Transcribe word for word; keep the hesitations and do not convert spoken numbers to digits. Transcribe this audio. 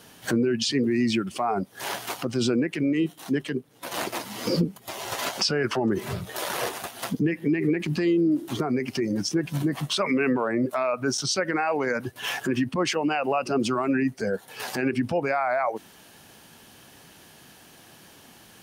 and they seem to be easier to find. But there's a Nick and Nick, Nick and, say it for me. Nic, nic, nicotine, it's not nicotine, it's nic, nic, something membrane. Uh, that's the second eyelid. And if you push on that, a lot of times they're underneath there. And if you pull the eye out,